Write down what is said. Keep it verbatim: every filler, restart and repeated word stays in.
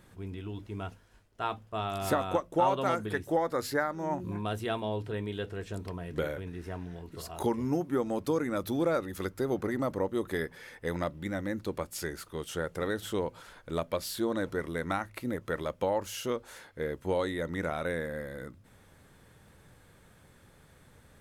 quindi l'ultima tappa. Siamo, qu- quota, che quota siamo? Ma siamo oltre i milletrecento metri. Beh, quindi siamo molto alti. Connubio motori natura, riflettevo prima proprio che è un abbinamento pazzesco, cioè attraverso la passione per le macchine, per la Porsche, eh, puoi ammirare